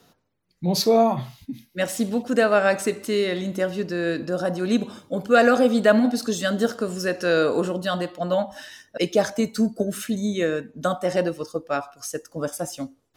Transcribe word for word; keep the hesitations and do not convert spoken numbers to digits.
Bonsoir. Merci beaucoup d'avoir accepté l'interview de, de Radio Libre. On peut alors évidemment, puisque je viens de dire que vous êtes aujourd'hui indépendant, écarter tout conflit d'intérêt de votre part pour cette conversation.